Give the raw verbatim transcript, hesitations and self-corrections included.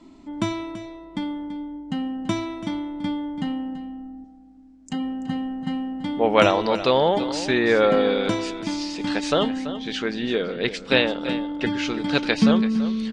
Bon voilà, on entend, c'est euh, c'est très simple, j'ai choisi euh, exprès euh, quelque chose de très très simple.